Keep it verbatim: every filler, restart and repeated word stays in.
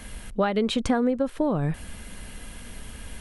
Why didn't you tell me before?